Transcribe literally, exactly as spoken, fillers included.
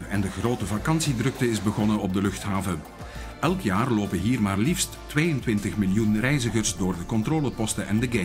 En de grote vakantiedrukte is begonnen op de luchthaven. Elk jaar lopen hier maar liefst tweeëntwintig miljoen reizigers door de controleposten en de gates.